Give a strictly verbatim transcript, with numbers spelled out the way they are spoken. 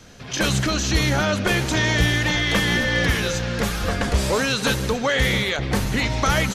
Just cause she has big titties, or is it the way he bites?